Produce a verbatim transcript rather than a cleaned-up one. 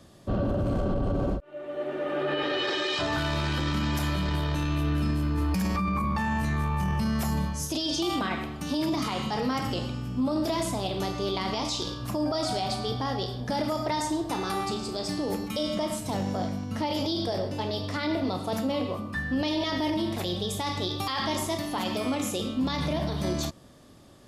Shriji Mart Hind hyper market Mundra શહેર મધ્યે લાવ્યા છે ખૂબ જ વ્યાજબી ભાવે ઘર વપરાશની તમામ ચીજ વસ્તુઓ એક જ સ્થળ પર ખરીદી કરો અને ખાંડ મફત મેળવો. મહિનાભરની ખરીદી સાથે આકર્ષક ફાયદો મળશે માત્ર અહીં જ.